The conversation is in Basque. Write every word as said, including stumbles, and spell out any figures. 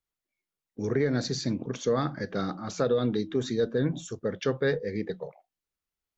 Urrian hasi zen kurtsoa eta azaroan deitu zidaten Supertxope egiteko.